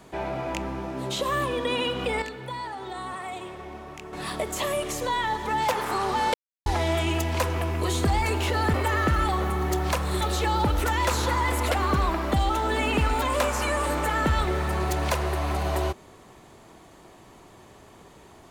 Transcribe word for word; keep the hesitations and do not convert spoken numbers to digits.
Shining in the light, it takes my breath away. Wish they could now, your precious crown only weighs you down.